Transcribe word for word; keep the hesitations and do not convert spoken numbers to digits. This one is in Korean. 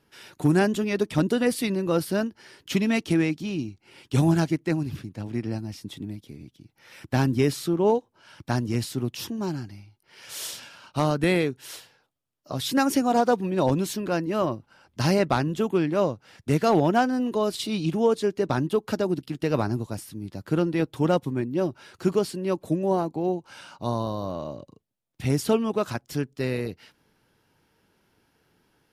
고난 중에도 견뎌낼 수 있는 것은 주님의 계획이 영원하기 때문입니다. 우리를 향하신 주님의 계획이. 난 예수로, 난 예수로 충만하네. 아, 네. 어, 신앙생활 하다 보면 어느 순간요, 나의 만족을요, 내가 원하는 것이 이루어질 때 만족하다고 느낄 때가 많은 것 같습니다. 그런데요, 돌아보면요, 그것은요, 공허하고, 어, 배설물과 같을 때,